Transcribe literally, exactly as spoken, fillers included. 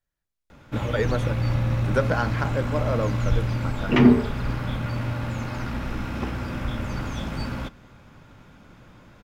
اللي هو ايه مثلا؟ تدافع عن حق المرأة لو ما خدتش حقها.